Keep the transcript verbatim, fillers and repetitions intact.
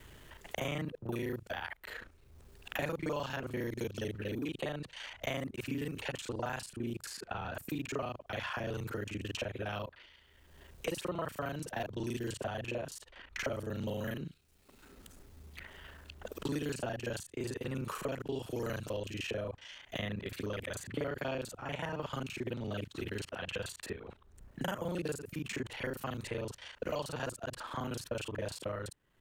And we're back. I hope you all had a very good Labor Day weekend, and if you didn't catch the last week's uh, feed drop, I highly encourage you to check it out. It's from our friends at Bleeders Digest, Trevor and Lauren. Bleeders Digest is an incredible horror anthology show, and if you like S C P Archives, I have a hunch you're going to like Bleeders Digest too. Not only does it feature terrifying tales, but it also has a ton of special guest stars.